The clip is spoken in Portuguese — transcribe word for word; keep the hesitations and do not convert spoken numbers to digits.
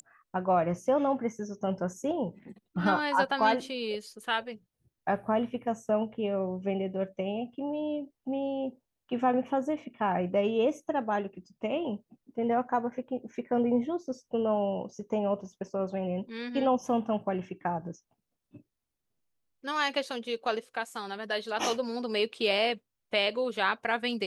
Agora, se eu não preciso tanto assim, Não é a, quali- exatamente isso, sabe? a qualificação que o vendedor tem é que me, me que vai me fazer ficar. E daí esse trabalho que tu tem, entendeu? Acaba fique- ficando injusto se tu não, se tem outras pessoas vendendo que Uhum. não são tão qualificadas. Não é questão de qualificação, na verdade, lá todo mundo meio que é pego já para vender.